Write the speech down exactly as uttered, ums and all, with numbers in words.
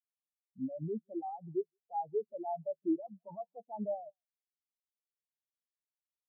ਮੈਨੂੰ ਸਲਾਦ ਵਿੱਚ ਤਾਜ਼ੇ ਸਲਾਦ ਦਾ ਚੂਰਾ ਬਹੁਤ ਪਸੰਦ ਹੈ।